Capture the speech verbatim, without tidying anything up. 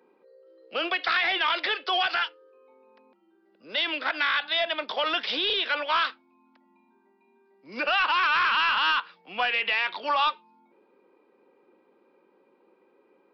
มึงไปตายให้หนอนขึ้นตัวซะนิ่มขนาดนี้เนี่ยมันคนหรือขี้กันวะไม่ได้แดกกูหรอก